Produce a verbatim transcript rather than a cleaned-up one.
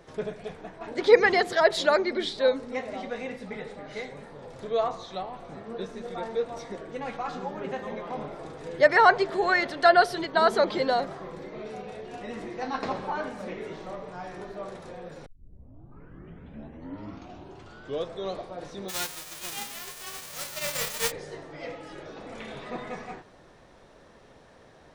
Die können wir jetzt rausschlagen, die bestimmt. Jetzt nicht überredet zu Billard spielen, okay? Du, du hast geschlafen. Du bist jetzt wieder fit. Genau, ich war schon oben und ich bin gekommen. Ja, wir haben die geholt und dann hast du nicht nachsagen können. Der macht doch alles richtig. Du hast nur noch siebenundneunzig Sekunden.